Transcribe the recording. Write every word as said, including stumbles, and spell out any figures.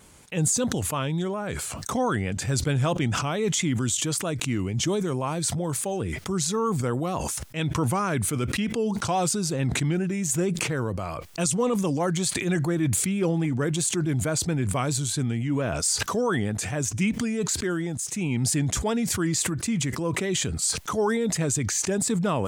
and simplifying your life. Corient has been helping high achievers just like you enjoy their lives more fully, preserve their wealth, and provide for the people, causes, and communities they care about. As one of the largest integrated fee-only registered investment advisors in the U S, Corient has deeply experienced teams in twenty-three strategic locations. Corient has extensive knowledge